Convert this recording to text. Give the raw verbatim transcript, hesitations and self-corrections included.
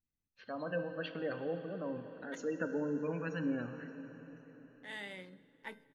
Ficava mó tempão pra escolher a roupa. Eu não. Ah, essa daí tá bom, aí vamos com essa mesmo. É, a-